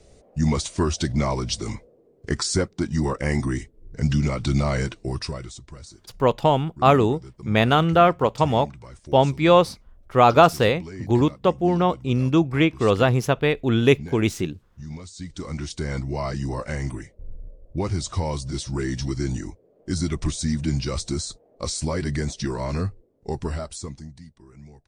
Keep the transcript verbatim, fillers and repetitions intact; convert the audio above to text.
You must first acknowledge them. Accept that you are angry and do not deny it or try to suppress it. প্ৰথম আৰু Menander প্ৰথমক পম্পিয়াছ ট্ৰাগাছে গুৰুত্বপূৰ্ণ Indo-Greek ৰজা হিচাপে উল্লেখ কৰিছিল। You must seek to understand why you are angry. What has caused this rage within you? Is it a perceived injustice, a slight against your honor, or perhaps something deeper and more